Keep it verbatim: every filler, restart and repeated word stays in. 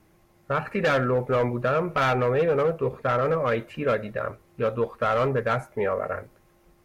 وقتی در لبنان بودم برنامه‌ای به نام دختران آیتی را دیدم یا دختران به دست میآورند.